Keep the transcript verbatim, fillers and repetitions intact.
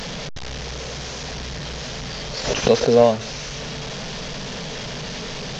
Что сказала?